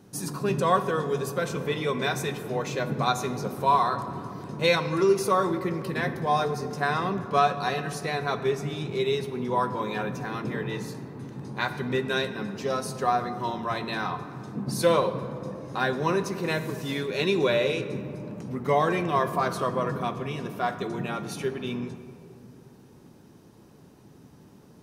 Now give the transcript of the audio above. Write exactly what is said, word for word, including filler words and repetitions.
This is Clint Arthur with a special video message for Chef Bassem Zafar. Hey, I'm really sorry we couldn't connect while I was in town, but I understand how busy it is when you are going out of town. Here it is after midnight and I'm just driving home right now. So, I wanted to connect with you anyway regarding our Five Star Butter Company and the fact that we're now distributing